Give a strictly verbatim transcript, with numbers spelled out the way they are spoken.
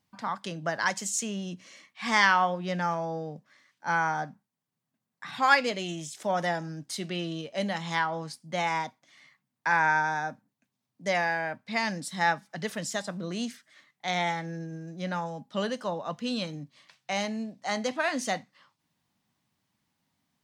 talking, but I just see how, you know, uh, hard it is for them to be in a house that uh, their parents have a different set of belief and, you know, political opinion. And, and their parents said,